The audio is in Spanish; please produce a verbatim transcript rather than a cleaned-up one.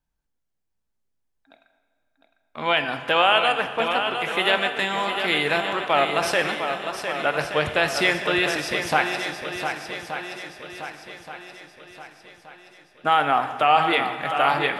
Bueno, te voy a dar la respuesta porque es que ya me tengo que ir a preparar la cena. La respuesta es ciento dieciséis años. No, no, estabas bien, estabas bien.